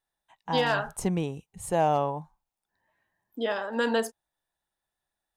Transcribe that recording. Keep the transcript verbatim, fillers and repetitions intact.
uh, yeah. to me. So. Yeah. And then this